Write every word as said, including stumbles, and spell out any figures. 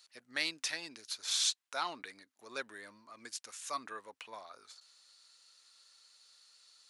It maintained its astounding equilibrium amidst a thunder of applause.